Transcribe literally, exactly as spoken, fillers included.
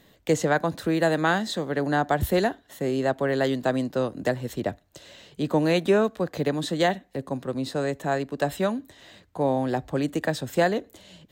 que se va a construir además sobre una parcela cedida por el Ayuntamiento de Algeciras. Y con ello pues queremos sellar el compromiso de esta Diputación con las políticas sociales